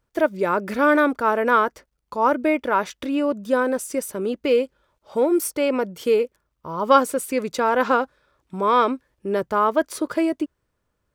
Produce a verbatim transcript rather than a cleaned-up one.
अत्र व्याघ्राणां कारणात् कार्बेट् राष्ट्रियोद्यानस्य समीपे होम्स्टे मध्ये आवासस्य विचारः मां न तावत् सुखयति।